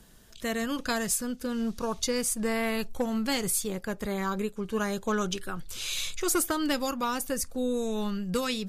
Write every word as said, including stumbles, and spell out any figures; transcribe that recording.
terenuri care sunt în proces de conversie către agricultura ecologică. Și o să stăm de vorbă astăzi cu doi